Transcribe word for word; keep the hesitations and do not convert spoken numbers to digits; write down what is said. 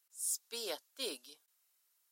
spetig,